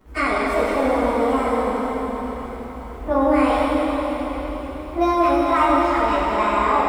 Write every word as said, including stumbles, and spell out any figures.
อ่านหนังสือเธอมาหรือยังรู้ไหมเรื่องนั้นใกล้จะแถลงแล้ว